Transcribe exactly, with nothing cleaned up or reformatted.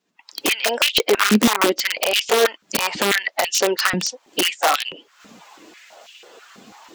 In English, it may be written Athon, Athon, and sometimes Ethon.